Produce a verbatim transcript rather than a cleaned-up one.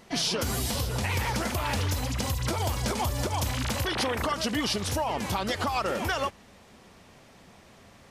Hey everybody! Come on, come on, come on! Featuring contributions from Tanya Carter, Nella